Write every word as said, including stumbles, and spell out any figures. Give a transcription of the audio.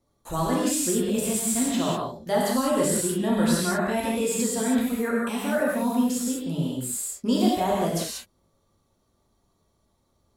Quality sleep is essential. That's why the Sleep Number Smart Bed is designed for your ever-evolving sleep needs. Need a bed that's